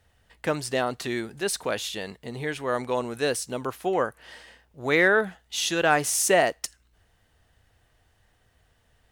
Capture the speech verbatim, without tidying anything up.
comes down to this question, and here's where I'm going with this. Number four, where should I set